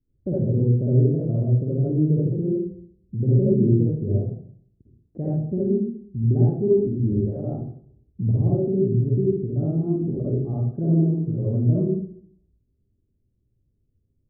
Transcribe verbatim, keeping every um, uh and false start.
तदुत्तरैकसहस्रतमे दशके ब्रिटन् देशस्य captain Blackwood इत्येषः भारते ब्रिटिश् हितानाम् उपरि आक्रमणं कृतवन्तम्